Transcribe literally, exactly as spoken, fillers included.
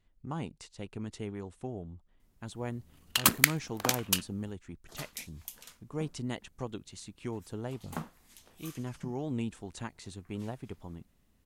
might take a material form, as when, by commercial guidance and military protection, a greater net product is secured to labour, even after all needful taxes have been levied upon it.